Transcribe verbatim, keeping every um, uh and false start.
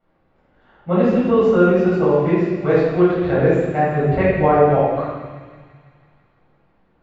Municipal Services Office, Westwood Terrace and the Tech Y Walk.